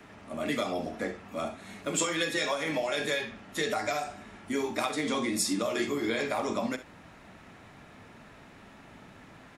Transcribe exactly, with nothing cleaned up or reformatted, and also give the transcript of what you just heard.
係咪？呢個係我目的，係嘛？咁所以咧，即係我希望咧，即係即係大家要搞清楚件事咯。你如果而家搞到咁咧，